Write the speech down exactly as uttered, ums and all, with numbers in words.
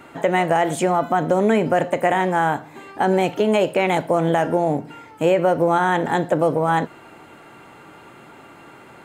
तो मैं गल चूँ आप दोनों ही व्रत करांगा। अब मैं किंग ही कहना कौन लागूँ। हे भगवान अंत भगवान।